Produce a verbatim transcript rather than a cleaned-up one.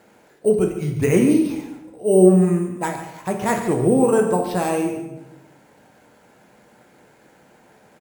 op het idee om, nou, hij krijgt te horen dat zij